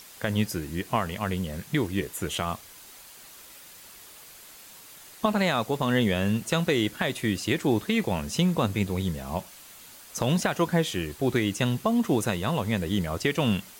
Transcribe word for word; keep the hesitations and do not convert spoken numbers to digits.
该女子于二零二零年六月自杀。澳大利亚国防人员将被派去协助推广新冠病毒疫苗。从下周开始，部队将帮助在养老院的疫苗接种